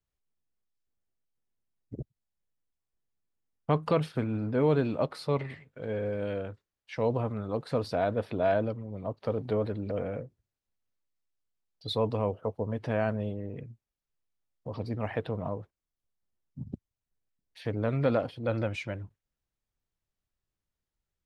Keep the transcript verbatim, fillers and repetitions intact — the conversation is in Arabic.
فكر في الدول الأكثر آه، شعوبها من الأكثر سعادة في العالم، ومن أكثر الدول اللي اقتصادها وحكومتها يعني واخدين راحتهم أوي. فنلندا؟ لأ، فنلندا مش منهم.